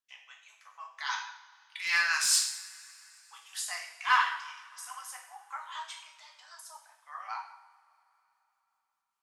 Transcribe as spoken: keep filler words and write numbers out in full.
And when you promote God, yes. When you say God did it, when someone say, "Oh, girl, how'd you get that done so fast, girl?"